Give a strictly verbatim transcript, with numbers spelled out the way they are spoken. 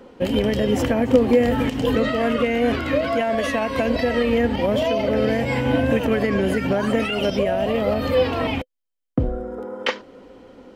Event अभी start हो गया है, लोग पहुँच गए हैं। यहाँ मशात तंग कर रही है, बहुत शुक्र हो रहा है। कुछ थोड़ी देर म्यूज़िक बंद है, लोग अभी आ रहे हैं। और